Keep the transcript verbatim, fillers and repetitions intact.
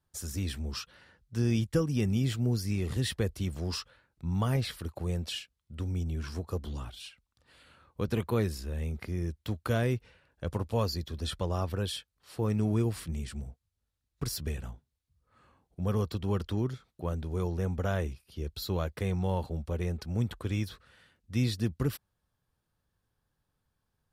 narcisismos, de italianismos e respectivos mais frequentes domínios vocabulares. Outra coisa em que toquei a propósito das palavras foi no eufemismo. Perceberam? O maroto do Arthur, quando eu lembrei que a pessoa a quem morre um parente muito querido, diz de preferência